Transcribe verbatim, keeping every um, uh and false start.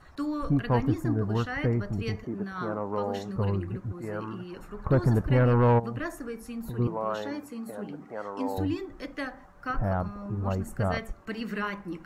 то организм повышает в ответ на повышенный уровень глюкозы и фруктозы в крови, выбрасывается инсулин, повышается инсулин. Инсулин – это, как можно сказать, привратник